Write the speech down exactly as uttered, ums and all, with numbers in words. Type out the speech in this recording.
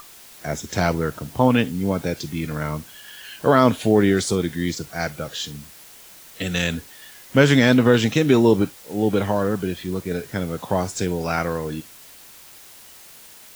as a tabular component, and you want that to be in around around forty or so degrees of abduction. And then measuring end inversion can be a little bit a little bit harder, but if you look at it kind of a cross table lateral, you